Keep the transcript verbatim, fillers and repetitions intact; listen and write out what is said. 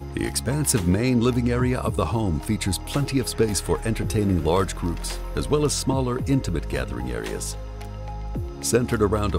The expansive main living area of the home features plenty of space for entertaining large groups, as well as smaller, intimate gathering areas. Centered around a